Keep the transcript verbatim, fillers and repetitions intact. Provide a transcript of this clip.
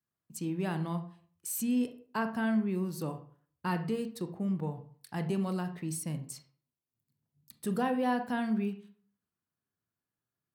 iri anọ si aka nri ụzọ Ade Tokunbo Ademola Crescent. Tụgharịa aka nri